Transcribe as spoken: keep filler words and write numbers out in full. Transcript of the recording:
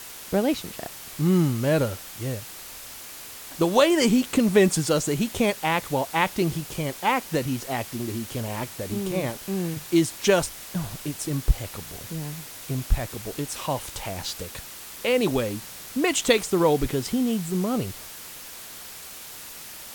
relationship. Mmm, meta. Yeah. The way that he convinces us that he can't act while acting he can't act, that he's acting that he can act that he mm, can't, mm. is just, oh, it's impeccable. Yeah. Impeccable. It's Hoff-tastic. Anyway, Mitch takes the role because he needs the money.